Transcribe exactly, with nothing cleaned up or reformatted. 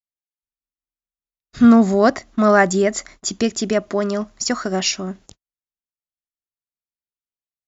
Ну вот, молодец, теперь тебя понял, все хорошо.